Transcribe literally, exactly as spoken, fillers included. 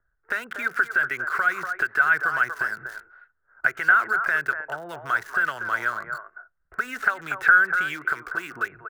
Thank you for sending Christ to die for my sins. I cannot repent of all of my sin on my own. Please help me turn to you completely